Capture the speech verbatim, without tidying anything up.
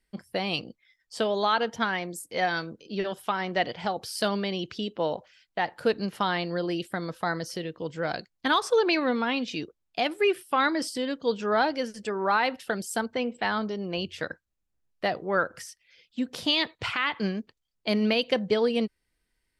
thing. So a lot of times um, you'll find that it helps so many people that couldn't find relief from a pharmaceutical drug. And also, let me remind you, every pharmaceutical drug is derived from something found in nature that works. You can't patent and make a billion